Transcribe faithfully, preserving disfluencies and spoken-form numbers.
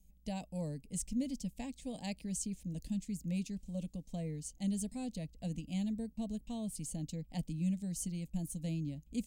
dot org is committed to factual accuracy from the country's major political players and is a project of the Annenberg Public Policy Center at the University of Pennsylvania. If